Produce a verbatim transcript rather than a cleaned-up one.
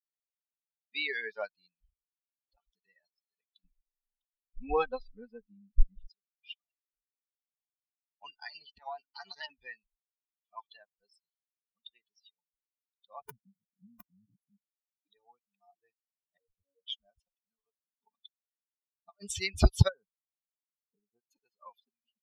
Wehe Ösadin, dachte der Erzdirektor. Nur, dass Ösadin nicht so bescheid. Und eigentlich dauernd anrempeln, fauchte er plötzlich und drehte sich um. Dort wiederholten Male ein schmerzhaft in den Rücken gebohrt. Noch in zehn zu zwölf. Der Besitzer des aufdringlichen